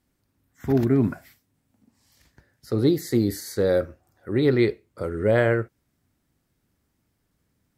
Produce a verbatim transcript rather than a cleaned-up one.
Forum. So this is uh, really a rare